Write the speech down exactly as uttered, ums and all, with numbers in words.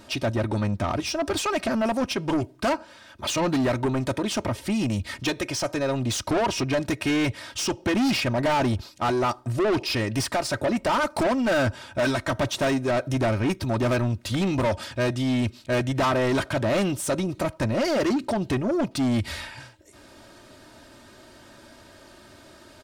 capacità di argomentare. Ci sono persone che hanno la voce brutta, ma sono degli argomentatori sopraffini, gente che sa tenere un discorso, gente che sopperisce magari alla voce di scarsa qualità con eh, la capacità di, da- di dare ritmo, di avere un timbro, eh, di, eh, di dare la cadenza, di intrattenere i contenuti.